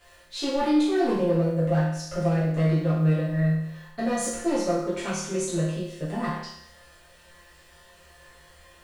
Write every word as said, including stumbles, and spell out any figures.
She would enjoy living among the blacks, provided they did not murder her, and I suppose one could trust Mister O'Keefe for that.